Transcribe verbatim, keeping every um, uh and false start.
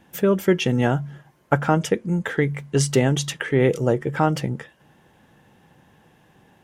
In Fairfield, Virginia, Accotink Creek is dammed to create Lake Accotink.